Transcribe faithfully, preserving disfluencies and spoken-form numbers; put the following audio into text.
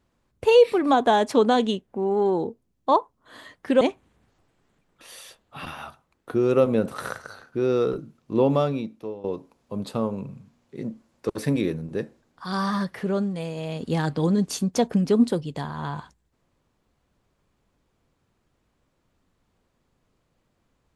테이블마다 전화기 있고, 어? 그러네? 아, 그러면 하, 그 로망이 또 엄청 인- 또 생기겠는데? 아, 그렇네. 야, 너는 진짜 긍정적이다.